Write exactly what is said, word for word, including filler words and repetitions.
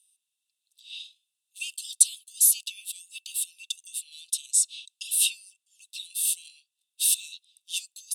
We go and go see the river wey dey for middle of mountains. If you look am from far, you go